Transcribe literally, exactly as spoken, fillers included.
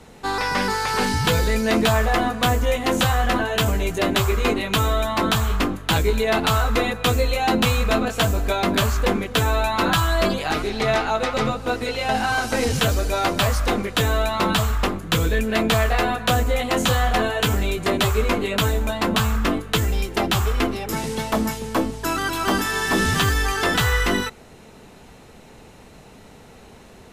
ढोल नगाड़ा बाजे है सारा रोनी जनगरी रे माँ, अगलिया आवे पगलिया भी बाबा सबका कष्ट मिटाई, अगलिया आवे बाबा पगलिया आवे सबका कष्ट मिटाई। ढोल नगाड़ा बाजे है सारा रोनी जनगरी रे माई माई माई रोनी जनगरी रे माई माई।